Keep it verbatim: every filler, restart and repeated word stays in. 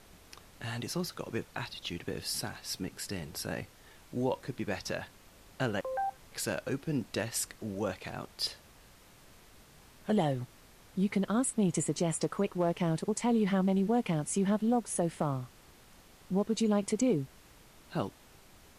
And it's also got a bit of attitude, a bit of sass mixed in. So, what could be better? Alexa, open desk workout. Hello. You can ask me to suggest a quick workout or tell you how many workouts you have logged so far. What would you like to do? Help.